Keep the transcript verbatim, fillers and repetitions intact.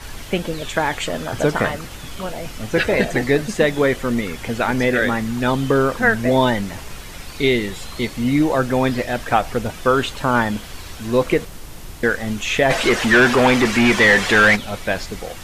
thinking attraction at That's the okay. time. When I That's okay. It's a good segue for me because I made it my number Perfect. one is if you are going to Epcot for the first time, look at and check if you're going to be there during a festival.